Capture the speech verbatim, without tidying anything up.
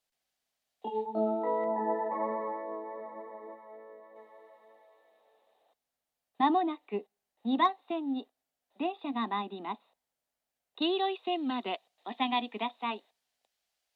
まもなくにばん線に電車が参ります。黄色い線までお下がりください。